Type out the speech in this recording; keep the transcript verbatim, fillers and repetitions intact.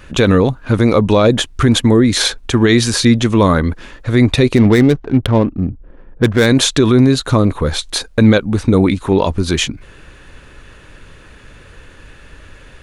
general, having obliged Prince Maurice to raise the siege of Lyme, having taken Weymouth and Taunton, advanced still in his conquests, and met with no equal opposition.